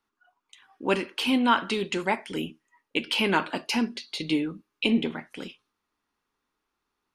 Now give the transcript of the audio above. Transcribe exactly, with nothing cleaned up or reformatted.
What it cannot do directly, it cannot attempt to do indirectly.